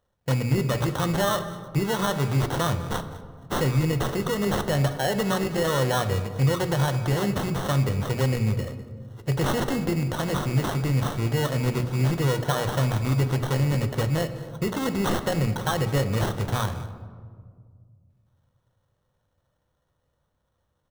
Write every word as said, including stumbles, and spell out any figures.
When the new budget comes out, we will have reduced funds, so units frequently spend all the money they are allotted in order to have guaranteed funding for when they need it. If the system didn't punish units for being frugal and made it easy to acquire funds needed for training and equipment, we could reduce spending quite a bit most of the time.